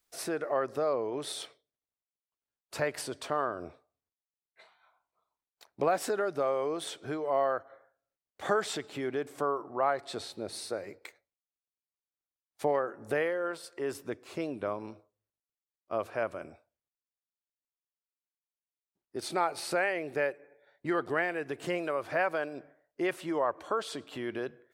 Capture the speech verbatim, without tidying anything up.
Blessed are those, takes a turn. Blessed are those who are persecuted for righteousness' sake, for theirs is the kingdom of heaven. It's not saying that you are granted the kingdom of heaven if you are persecuted.